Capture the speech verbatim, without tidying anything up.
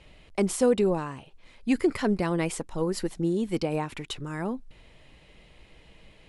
And so do I. You can come down, I suppose, with me the day after tomorrow?